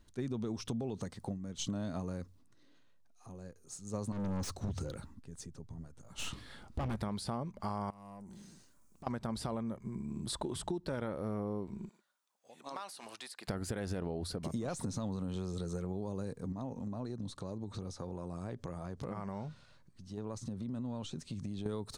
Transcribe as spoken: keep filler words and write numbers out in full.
V tej dobe už to bolo také komerčné, ale, ale zaznamenal skúter, keď si to pamätáš. Pamätám sa a pamätám sa len skú, skúter... Uh... Mal som ho vždycky tak s rezervou u seba. Jasné, samozrejme, že s rezervou, ale mal, mal jednu skladbu, ktorá sa volala Hyper Hyper, áno. Kde vlastne vymenoval všetkých dí džejov,